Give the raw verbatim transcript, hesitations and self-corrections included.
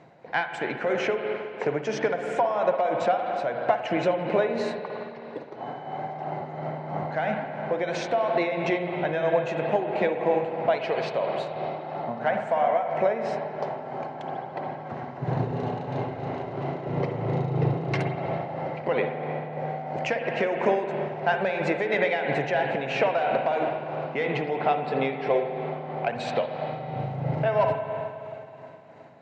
Absolutely crucial. So we're just going to fire the boat up. So batteries on, please. Okay. We're going to start the engine, and then I want you to pull the keel cord, make sure it stops. Okay. Fire up, please. Brilliant. Check the keel cord. That means if anything happened to Jack and he shot out the boat, the engine will come to neutral and stop. They're off.